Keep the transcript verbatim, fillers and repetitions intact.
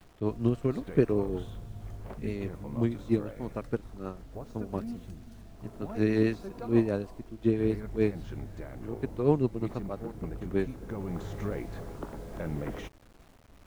No, no solo, pero eh, muy, digamos, como otra persona como máximo. Entonces, lo ideal es que tú lleves, pues, lo que todo, unos buenos zapatos, porque pues